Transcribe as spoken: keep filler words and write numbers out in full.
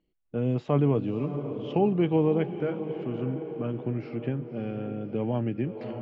Ee, Saliba diyorum. Sol bek olarak da sözüm ben konuşurken ee, devam edeyim.